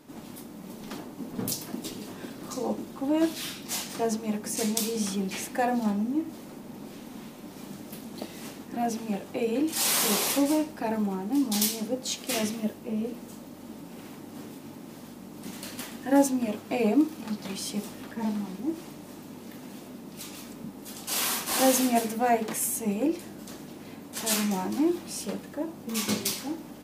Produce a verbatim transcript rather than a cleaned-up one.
Хлопковые, размер икс эль на резинке с карманами. Размер эль, хлопковые, карманы, молния, выточки, размер эль. Размер эм, внутри сетки, карманы. Размер два икс эль, карманы, сетка, резинка.